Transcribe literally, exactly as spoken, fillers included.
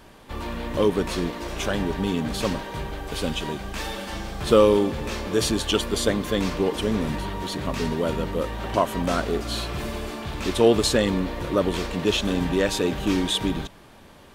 over to train with me in the summer, essentially. So this is just the same thing brought to England. Obviously can't bring the weather, but apart from that, it's it's all the same levels of conditioning, the S A Q, speed of